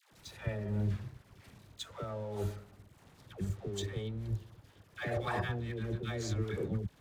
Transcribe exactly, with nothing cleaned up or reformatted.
ten, twelve, fourteen. I have my hand in and I sort of